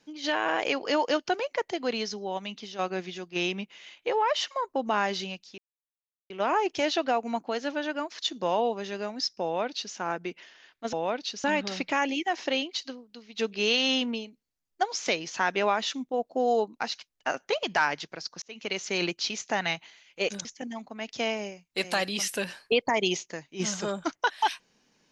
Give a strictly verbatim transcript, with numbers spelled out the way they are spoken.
Já eu, eu, eu também categorizo o homem que joga videogame. Eu acho uma bobagem aquilo. Ai, quer jogar alguma coisa, vai jogar um futebol, vai jogar um esporte, sabe? Mas esporte, sabe? Tu Aham. ficar ali na frente do, do videogame, não sei, sabe? Eu acho um pouco. Acho que ah, tem idade para as coisas, sem querer ser elitista, né? É, elitista não, como é que é? É, quando- Etarista. Etarista, isso. Aham.